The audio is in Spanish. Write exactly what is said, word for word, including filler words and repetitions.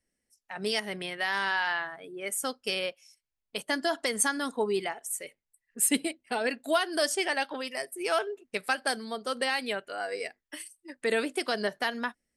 amigas de mi edad y eso, que están todas pensando en jubilarse. Sí, a ver cuándo llega la jubilación, que faltan un montón de años todavía. Pero viste cuando están más